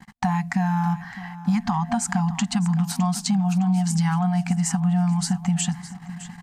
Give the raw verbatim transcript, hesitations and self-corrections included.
tak je to otázka určite budúcnosti, možno nevzdialenej, kedy sa budeme musieť tým všet...